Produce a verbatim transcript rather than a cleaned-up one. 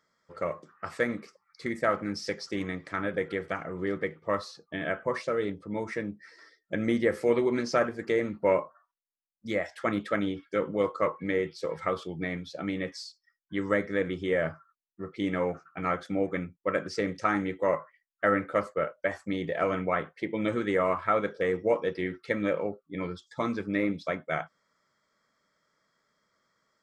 Cup. I think two thousand sixteen in Canada gave that a real big push, uh, push sorry, in promotion and media for the women's side of the game. But yeah, twenty twenty, the World Cup made sort of household names. I mean, it's you regularly hear Rapinoe and Alex Morgan, but at the same time, you've got Erin Cuthbert, Beth Mead, Ellen White. People know who they are, how they play, what they do. Kim Little, you know, there's tons of names like that.